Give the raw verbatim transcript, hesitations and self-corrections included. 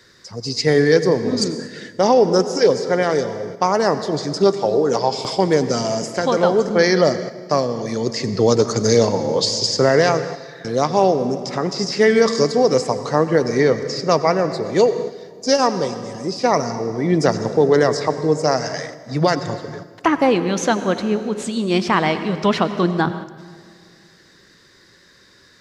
长期签约这种东西。嗯、然后我们的自有车辆有八辆重型车头，然后后面的 standalone trailer 倒有挺多的，可能有十十来辆。然后我们长期签约合作的 subcontract 也有七到八辆左右。这样每年下来，我们运载的货柜量差不多在一万条左右。大概有没有算过这些物资一年下来有多少吨呢？